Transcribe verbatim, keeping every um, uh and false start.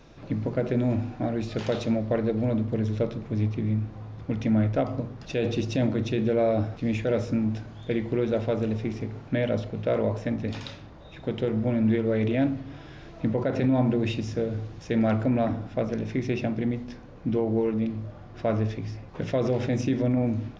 Din păcate nu am reușit să facem o parte bună după rezultatul pozitiv din ultima etapă. Ceea ce știam că cei de la Timișoara sunt periculoși la fazele fixe, Mera, Scutaru, Accente, jucători buni în duelul aerian. Din păcate nu am reușit să, să-i marcăm la fazele fixe și am primit două goluri din faze fixe. Pe faza ofensivă nu